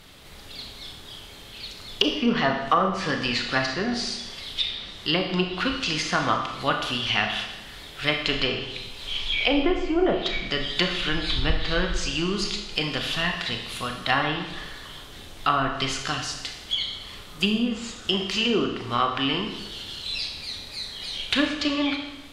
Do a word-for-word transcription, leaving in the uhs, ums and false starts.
If you have answered these questions, let me quickly sum up what we have read today. In this unit, the different methods used in the fabric for dyeing are discussed. These include marbling, twisting and